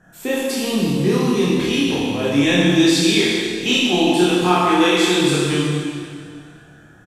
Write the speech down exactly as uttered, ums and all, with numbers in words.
fifteen million people by the end of this year, equal to the populations of New